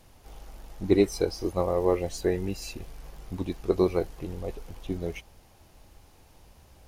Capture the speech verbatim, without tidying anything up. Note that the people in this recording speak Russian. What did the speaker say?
Греция, осознавая важность своей миссии, будет продолжать принимать активное участие.